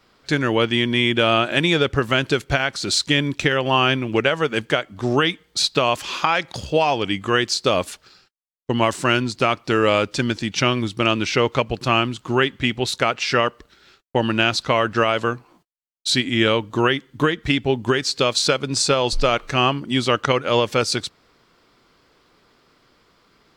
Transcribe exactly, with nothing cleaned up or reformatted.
or whether you need uh, any of the preventive packs, the skin care line, whatever, they've got great stuff, high quality, great stuff from our friends, Doctor Uh, Timothy Chung, who's been on the show a couple times. Great people. Scott Sharp, former NASCAR driver, C E O. Great, great people, great stuff. seven cells dot com. Use our code L F S six.